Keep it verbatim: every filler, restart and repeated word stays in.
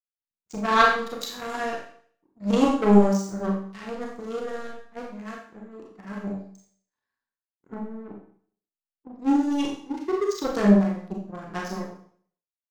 Die waren total leblos, also keine Seele, kein Herz, irgendwie gar nichts. Hm, wie wie findest du denn deine Figuren? Also